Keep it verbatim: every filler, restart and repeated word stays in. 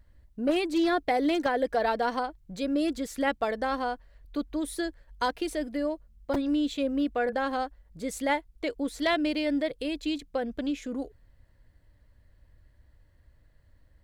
में जि'यां पैह्‌लें गल्ल करा दा हा जे में जिसलै पढ़दा हा तो तुस आक्खी सकदे ओ पंञमी छेमीं पढ़दा हा जिसलै ते उसलै मेरे अंदर एह् चीज पनपनी शुरू